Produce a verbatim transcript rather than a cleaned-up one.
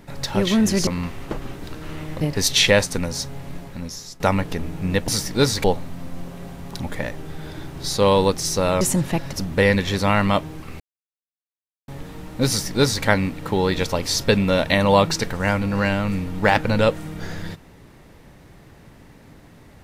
touch his, um, his chest and his and his stomach and nipples. This is cool. Okay, so let's uh, disinfect. Let's bandage his arm up. This is this is kind of cool. He just like spinning the analog stick around and around and wrapping it up.